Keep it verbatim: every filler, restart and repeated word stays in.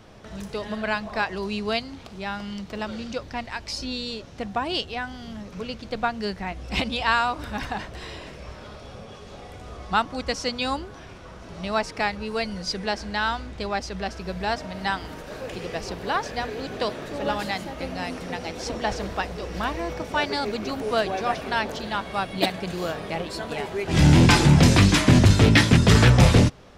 untuk memerangkap Loh Wee Wen yang telah menunjukkan aksi terbaik yang boleh kita banggakan. Ni Au mampu tersenyum, menewaskan Wee Wen sebelas enam, tewas sebelas tiga belas, menang tiga belas sebelas dan menutup perlawanan dengan kemenangan sebelas empat untuk mara ke final berjumpa Jyotsna Chinappa pilihan kedua dari India.